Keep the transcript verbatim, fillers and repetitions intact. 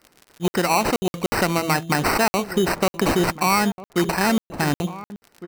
You could also work with someone like myself who focuses on retirement planning